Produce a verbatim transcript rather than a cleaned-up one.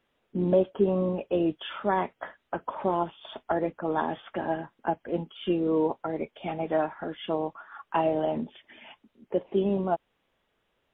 making a trek across Arctic Alaska up into Arctic Canada, Herschel Islands. The theme of